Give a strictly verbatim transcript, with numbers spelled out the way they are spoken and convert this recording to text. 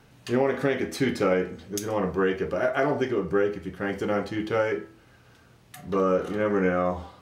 You don't want to crank it too tight because you don't want to break it. But I don't think it would break if you cranked it on too tight. But you never know.